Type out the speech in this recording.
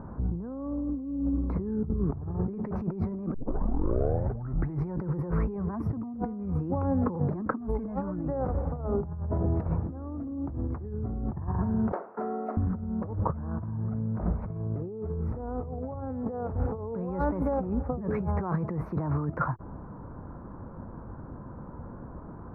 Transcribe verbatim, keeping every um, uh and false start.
Les petits déjeuners. Le plaisir de vous offrir vingt secondes de musique pour bien commencer la journée. Brioche Pasquier, notre histoire est aussi la vôtre.